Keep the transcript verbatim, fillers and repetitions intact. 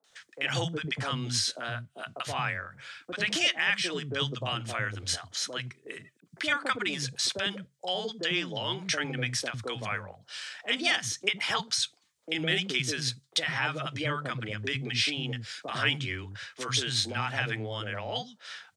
and hope it becomes uh, a fire. But they can't actually build the bonfire themselves. Like, P R companies spend all day long trying to make stuff go viral. And yes, it helps in many cases to have a P R company, a big machine behind you, versus not having one at all.